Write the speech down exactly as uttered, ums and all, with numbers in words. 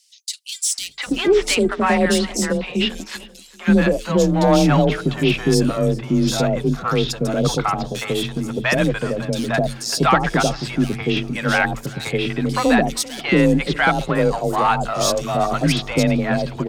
To in-state providers and their patients. You know, the, the long health tradition of these uh, in-person medical consultations, the benefit of them is that the doctor got to see the patient, interact with the patient, and from that can extrapolate a lot of uh, understanding as to what